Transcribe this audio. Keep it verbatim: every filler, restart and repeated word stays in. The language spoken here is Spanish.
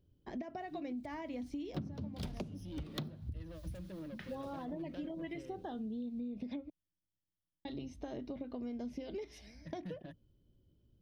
¿Da para comentar y así? O sea, como para... Sí, es, es bastante bueno. Wow, ahora la quiero ver porque... esta también, Edgar. La lista de tus recomendaciones.